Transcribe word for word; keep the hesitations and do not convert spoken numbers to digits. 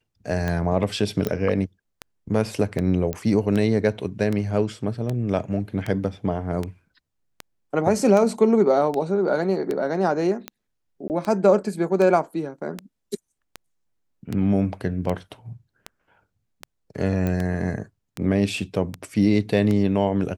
آه ما اعرفش اسم الاغاني. بس لكن لو في اغنيه جت قدامي هاوس مثلا، لا ممكن احب اسمعها قوي. انا بحس الهاوس كله بيبقى هو اصلا بيبقى اغاني بيبقى اغاني عاديه، وحد ارتست بياخدها يلعب فيها، فاهم؟ ممكن برضو. آه ماشي. طب في ايه تاني نوع من